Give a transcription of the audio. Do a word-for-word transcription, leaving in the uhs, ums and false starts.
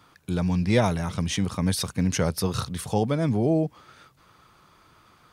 למונדיאל, היה חמישים וחמישה שחקנים שהיה צריך לבחור ביניהם, והוא